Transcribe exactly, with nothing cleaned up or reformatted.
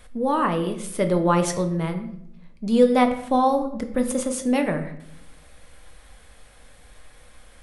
"Why," said the wise old man, "do you let fall the princess's mirror?"